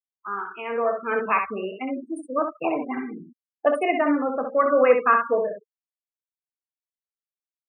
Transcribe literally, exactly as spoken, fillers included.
uh, and or contact me, and just let's get it done. Let's get it done the most affordable way possible.